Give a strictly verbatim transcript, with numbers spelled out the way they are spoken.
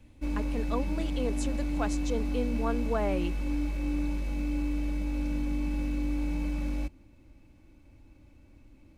I can only answer the question in one way.